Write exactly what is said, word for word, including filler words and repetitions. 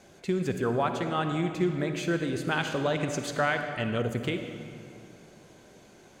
Tunes, if you're watching on YouTube, make sure that you smash the like and subscribe and notification.